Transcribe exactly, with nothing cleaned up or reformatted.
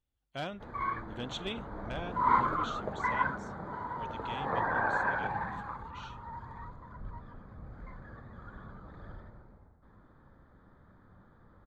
And eventually, man nourished himself, where the game begins again to flourish.